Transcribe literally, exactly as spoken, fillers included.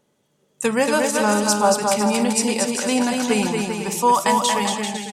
The river flows by the community of Kleena Kleene before entering